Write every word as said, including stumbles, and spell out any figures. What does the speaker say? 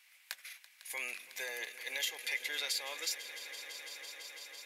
From the initial pictures I saw of this,